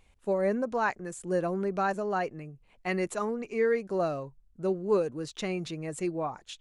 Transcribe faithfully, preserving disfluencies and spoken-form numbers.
For in the blackness lit only by the lightning and its own eerie glow, the wood was changing as he watched.